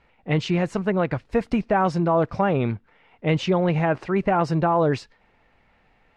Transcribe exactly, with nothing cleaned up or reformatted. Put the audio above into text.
and she had something like a fifty thousand dollars claim, and she only had three thousand dollars